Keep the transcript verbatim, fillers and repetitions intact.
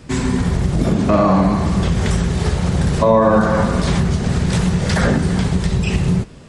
um, are